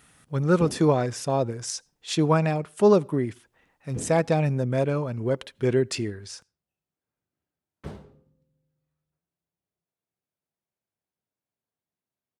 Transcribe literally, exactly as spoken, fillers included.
When Little Two Eyes saw this, she went out full of grief and sat down in the meadow and wept bitter tears.